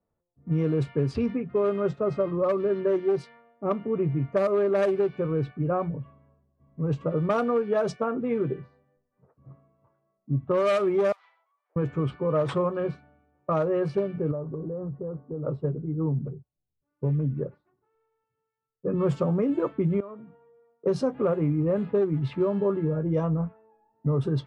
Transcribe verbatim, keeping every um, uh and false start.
ni el específico de nuestras saludables leyes han purificado el aire que respiramos. Nuestras manos ya están libres y todavía nuestros corazones padecen de las dolencias de la servidumbre, comillas. En nuestra humilde opinión, esa clarividente visión bolivariana nos explica